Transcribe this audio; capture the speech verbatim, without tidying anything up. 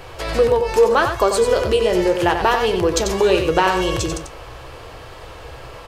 mười một Pro Max có dung lượng pin lần lượt là ba nghìn một trăm mười và ba nghìn chín trăm